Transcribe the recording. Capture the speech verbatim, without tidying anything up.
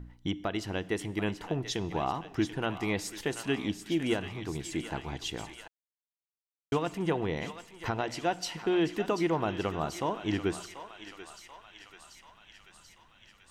이빨이 자랄 때 생기는 통증과 불편함 등의 스트레스를 잊기 위한 행동일 수 있다고 하지요. 이와 같은 경우에 강아지가 책을 뜯어기로 만들어 놔서 읽을 수